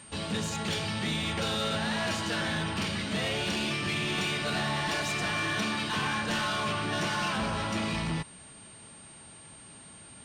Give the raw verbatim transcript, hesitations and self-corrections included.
This could be the last time, maybe the last time, I don't know.